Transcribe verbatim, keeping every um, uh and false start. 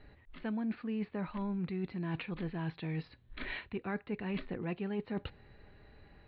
Someone flees their home due to natural disasters. The Arctic ice that regulates our planet